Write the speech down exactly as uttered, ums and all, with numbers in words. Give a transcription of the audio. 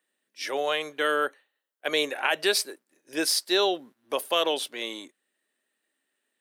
Joinder. I mean, I just, this still befuddles me